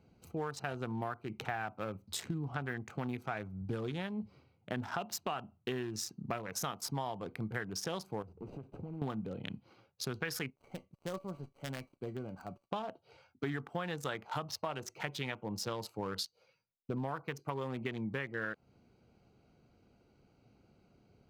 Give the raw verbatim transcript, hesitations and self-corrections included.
Force has a market cap of two hundred twenty-five billion dollars, and HubSpot is, by the way, it's not small, but compared to Salesforce, it's just twenty-one billion dollars. So it's basically, Salesforce is ten x bigger than HubSpot. But your point is like HubSpot is catching up on Salesforce. The market's probably only getting bigger.